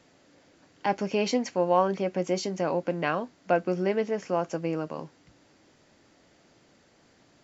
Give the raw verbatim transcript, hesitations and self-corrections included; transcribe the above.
Applications for volunteer positions are open now, but with limited slots available.